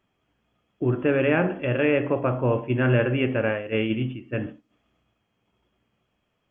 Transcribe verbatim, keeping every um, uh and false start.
Urte berean Errege Kopako final erdietara ere iritsi zen.